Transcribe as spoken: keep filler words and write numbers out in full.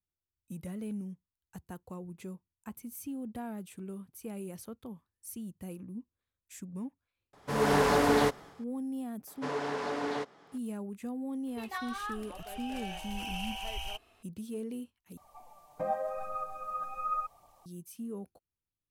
ìdálẹ́nu, àtakò àwùjọ àti tí ó dára jùlọ tí a yà sọ́tọ̀ sí ìta ìlú, ṣùgbọ́n wọ́n ní àtún ìyà àwùjọ wọn ní àtúnṣe àtúnyẹ̀wò bí èyí ìdíyelé àyè tí ọkọ̀